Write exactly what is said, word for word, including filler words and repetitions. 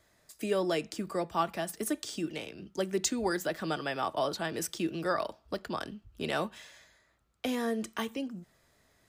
feel like Cute Girl Podcast is a cute name. Like, the two words that come out of my mouth all the time is cute and girl. Like, come on, you know? And I think